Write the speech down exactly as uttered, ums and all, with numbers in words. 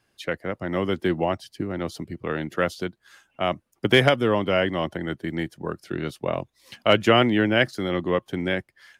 check it up. I know that they want to. I know some people are interested, um, but they have their own Diagnolon thing that they need to work through as well. Uh, John, you're next, and then I'll go up to Nick.